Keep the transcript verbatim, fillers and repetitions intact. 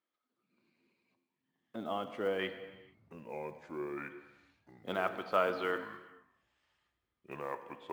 An entree. An entree. An appetizer. An appetizer.